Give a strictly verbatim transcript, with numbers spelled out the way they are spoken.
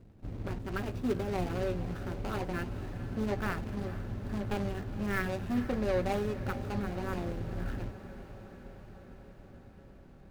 แบบสามารถแอคทีฟได้แล้วอะไรอย่างเงี้ยค่ะก็อาจจะมีโอกาสทางทางการงานให้คุณเบลได้กลับเข้ามาได้นะคะ